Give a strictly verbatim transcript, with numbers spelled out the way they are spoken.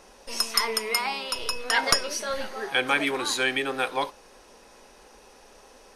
Alright. And maybe you want to zoom in on that lock.